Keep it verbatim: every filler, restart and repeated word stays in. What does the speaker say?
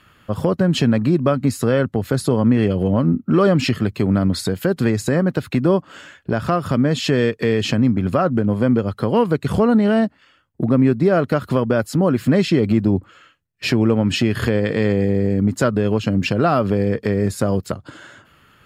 ההערכות הן שנגיד בנק ישראל פרופסור אמיר ירון לא ימשיך לכהונה נוספת ויסיים את תפקידו לאחר חמש שנים בלבד בנובמבר הקרוב, וככל הנראה הוא גם יודיע על כך כבר בעצמו לפני שיגידו שהוא לא ממשיך מצד ראש הממשלה ושר אוצר.